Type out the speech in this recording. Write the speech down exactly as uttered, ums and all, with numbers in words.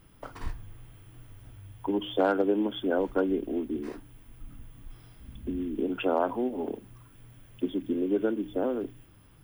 cruzar demasiado calle Última. Y el trabajo que se tiene que realizar